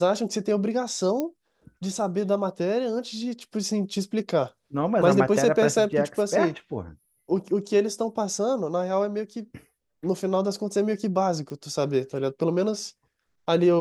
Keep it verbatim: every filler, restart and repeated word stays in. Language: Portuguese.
acham que você tem a obrigação de saber da matéria antes de, tipo assim, te explicar. Não, mas, mas a depois você percebe que, tipo expert, assim, porra. O, o que eles estão passando, na real, é meio que, no final das contas, é meio que básico tu saber, tá ligado? Pelo menos ali eu,